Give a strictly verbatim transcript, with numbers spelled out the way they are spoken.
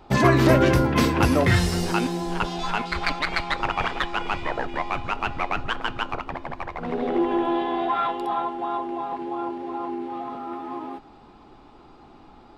Joli catch. Ah non. Ah, ah, ah.